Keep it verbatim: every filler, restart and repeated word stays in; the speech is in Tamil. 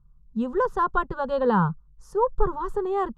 இவ்ளோ சாப்பாட்டு வகைகளா? சூப்பர் வாசனையா இருக்கு.